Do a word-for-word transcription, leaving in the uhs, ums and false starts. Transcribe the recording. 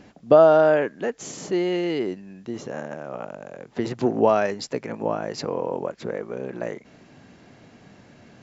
But let's say in this uh Facebook wise, Instagram wise, or whatsoever, like